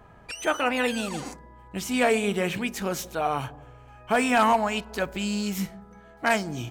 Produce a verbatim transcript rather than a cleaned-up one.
Csaklam, Jali néni! Na szia édes, mit hoztál? Ha ilyen hamar itt a víz, mennyi?